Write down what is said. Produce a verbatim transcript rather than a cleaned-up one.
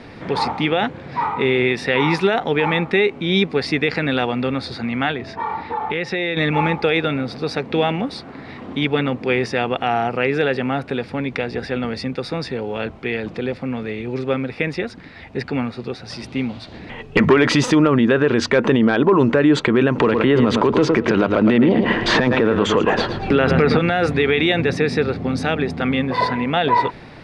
positiva, eh, se aísla obviamente y pues sí deja en el abandono a sus animales. Es en el momento ahí donde nosotros actuamos y bueno, pues a, a raíz de las llamadas telefónicas, ya sea al nueve once o al, al teléfono de Ursba Emergencias, es como nosotros asistimos. En Puebla existe una unidad de rescate animal, voluntarios que velan por, por aquellas mascotas, mascotas que tras la pandemia se han quedado solas. Las personas deberían de hacerse responsables también de sus animales.